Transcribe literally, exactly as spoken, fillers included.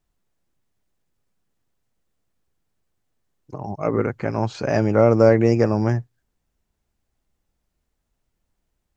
No, ah, pero es que no sé, a mí la verdad, Green, que no me,